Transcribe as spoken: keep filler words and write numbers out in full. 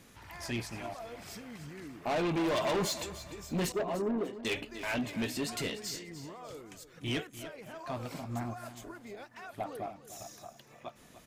See you, Snail. I will be your host, Mister Unrealistic and Missus Tits. Yep. God, look at my mouth. Flap, flap, flap, flap, flap, flap.